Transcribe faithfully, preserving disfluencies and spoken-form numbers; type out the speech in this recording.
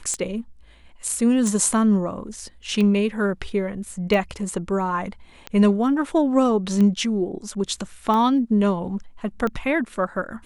Next day, as soon as the sun rose, she made her appearance, decked as a bride, in the wonderful robes and jewels which the fond gnome had prepared for her.